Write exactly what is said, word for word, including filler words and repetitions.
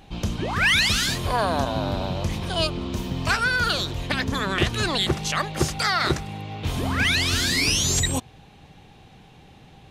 Oh. Hey! Let me jump start!